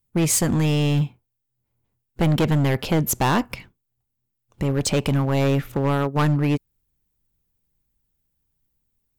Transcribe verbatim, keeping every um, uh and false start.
recently been given their kids back. They were taken away for one reason